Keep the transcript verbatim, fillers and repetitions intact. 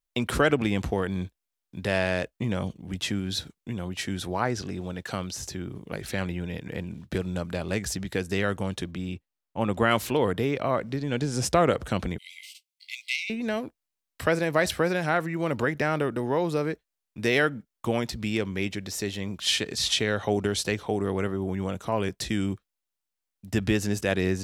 incredibly important that, you know, we choose, you know, we choose wisely when it comes to like family unit and building up that legacy, because they are going to be on the ground floor. They are, you know, this is a startup company. You know, president, vice president, however you want to break down the, the roles of it, they are going to be a major decision sh- shareholder, stakeholder, or whatever you want to call it, to the business that is